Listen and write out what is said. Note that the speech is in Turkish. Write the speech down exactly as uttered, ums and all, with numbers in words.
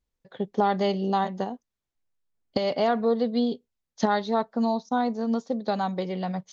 kırklarda ellilerde. E, eğer böyle bir tercih hakkın olsaydı nasıl bir dönem belirlemek